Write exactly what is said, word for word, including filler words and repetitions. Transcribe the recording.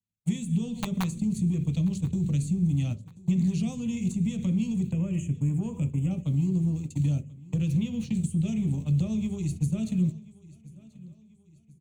Весь долг я простил тебе, потому что ты упросил меня. Не надлежало ли и тебе помиловать товарища твоего, как и я помиловал и тебя? И разгневавшись государь его, отдал его истязателям